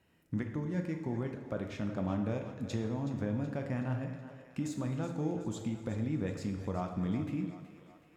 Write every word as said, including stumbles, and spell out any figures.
Victoria के Covid परीक्षण commander Jeron Weimar का कहना है कि इस महिला को उसकी पहली वैक्सीन खुराक मिली थी